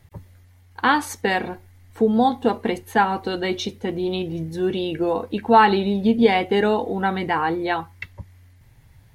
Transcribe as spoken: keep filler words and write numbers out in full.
Asper fu molto apprezzato dai cittadini di Zurigo, i quali gli diedero una medaglia.